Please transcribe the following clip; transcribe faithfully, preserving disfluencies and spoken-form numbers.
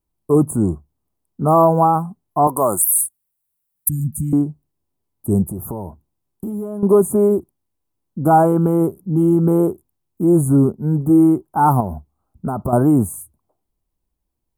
one. N'ọnwa Ọgọst twenty twenty-four, ihe ngosi ga-eme n'ime izu ndị ahụ na Paris.